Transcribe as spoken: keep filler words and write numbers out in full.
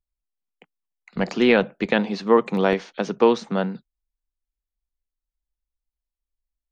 MacLeod began his working life as a postman.